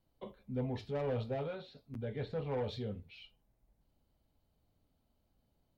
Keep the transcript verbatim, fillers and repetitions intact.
demostrar les dades d'aquestes relacions.